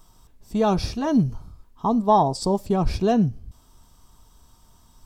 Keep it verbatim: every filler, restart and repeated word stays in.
Fjøslen. Han var så fjøslen.